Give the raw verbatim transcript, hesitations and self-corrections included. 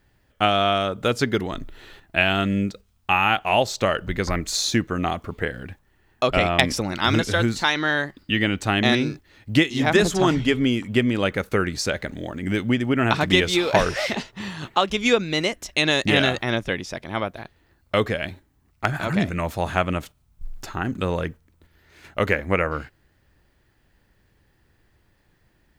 Uh, that's a good one. And I, I'll start because I'm super not prepared. Okay, um, excellent. I'm going to start the timer. You're going to time me? Get this one. Give me, give me like a thirty second warning. We we don't have to I'll be as you, harsh. I'll give you a minute and a, yeah. and a and a thirty second. How about that? Okay. I, I okay. don't even know if I'll have enough time to like. Okay, whatever.